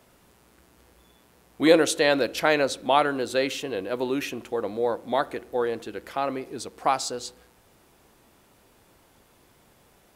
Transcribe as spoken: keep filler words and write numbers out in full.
We understand that China's modernization and evolution toward a more market-oriented economy is a process